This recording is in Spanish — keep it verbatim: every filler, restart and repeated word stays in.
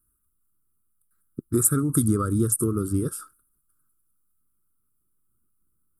¿Es algo que llevarías todos los días?